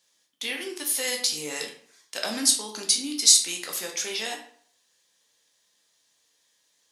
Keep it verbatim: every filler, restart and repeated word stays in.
During the third year, the omens will continue to speak of your treasure